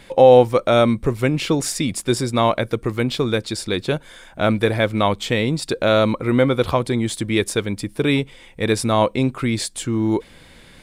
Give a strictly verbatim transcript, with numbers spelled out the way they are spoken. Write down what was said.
of um, provincial seats. This is now at the provincial legislature um, that have now changed. Um, remember that Gauteng used to be at seventy-three. It is now increased to